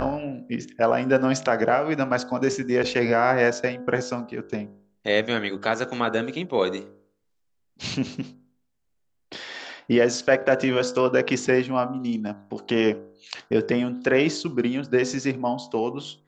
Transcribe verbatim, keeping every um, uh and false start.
não, ela ainda não está grávida, mas quando esse dia chegar, essa é a impressão que eu tenho. É, meu amigo, casa com madame quem pode. E as expectativas todas é que seja uma menina, porque eu tenho três sobrinhos desses irmãos todos,